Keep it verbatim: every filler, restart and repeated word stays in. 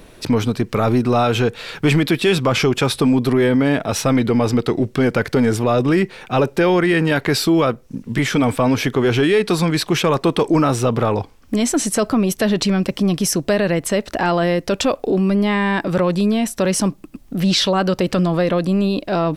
možno tie pravidlá, že vieš, my tu tiež s Bašou často mudrujeme a sami doma sme to úplne takto nezvládli, ale teórie nejaké sú a píšu nám fanúšikovia, že jej, to som vyskúšala, toto u nás zabralo. Nie som si celkom istá, že či mám taký nejaký super recept, ale to, čo u mňa v rodine, z ktorej som vyšla do tejto novej rodiny,